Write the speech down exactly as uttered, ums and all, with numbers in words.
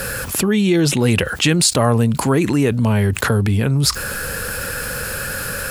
Three years later, Jim Starlin greatly admired Kirby and was